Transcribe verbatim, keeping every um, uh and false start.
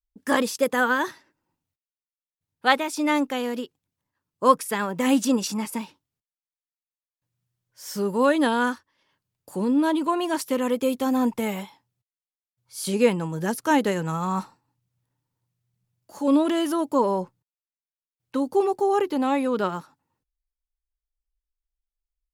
っかりしてたわ。私なんかより奥さんを大事にしなさい。すごいな。こんなにゴミが捨てられていたなんて。資源の無駄遣いだよな。この冷蔵庫、どこも壊れてないようだ。